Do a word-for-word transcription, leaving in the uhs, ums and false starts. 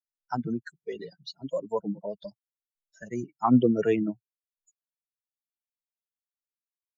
عنده نيكو ويليامز، عنده الفارو موراتا، فريق عنده ميرينو.